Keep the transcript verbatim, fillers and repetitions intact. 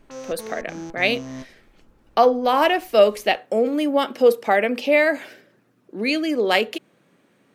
postpartum, right? A lot of folks that only want postpartum care really like it